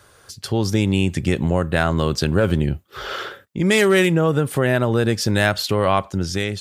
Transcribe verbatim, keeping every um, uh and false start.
the tools they need to get more downloads and revenue. You may already know them for analytics and App Store optimization.